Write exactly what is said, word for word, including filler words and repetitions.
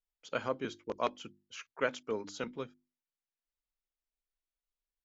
A hobbyist will opt to scratch build simply.